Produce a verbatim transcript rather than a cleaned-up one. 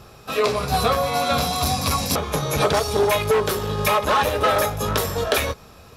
You want soul? I got to walk the Bible.